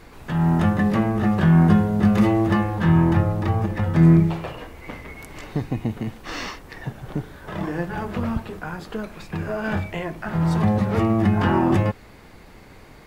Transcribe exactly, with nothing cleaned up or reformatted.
When I walk in, I strut my stuff, and I'm so good now.